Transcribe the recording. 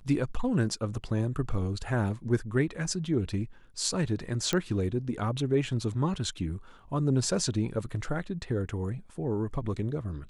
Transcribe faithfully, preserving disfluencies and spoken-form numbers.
The opponents of the plan proposed have, with great assiduity, cited and circulated the observations of Montesquieu on the necessity of a contracted territory for a republican government.